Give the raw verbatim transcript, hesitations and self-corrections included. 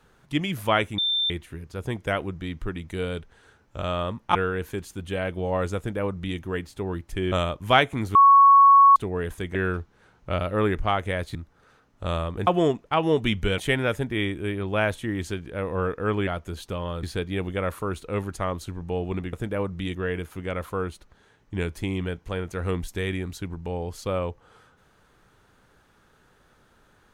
Give me Vikings Patriots. I think that would be pretty good. Um, or if it's the Jaguars, I think that would be a great story too. Uh, Vikings story if they get uh, earlier podcasting. Um, and I won't, I won't be bitter. Shannon, I think they, they, last year you said, or earlier got this done. You said, you know, we got our first overtime Super Bowl. Wouldn't it be? I think that would be great if we got our first, you know, team at playing at their home stadium Super Bowl. So.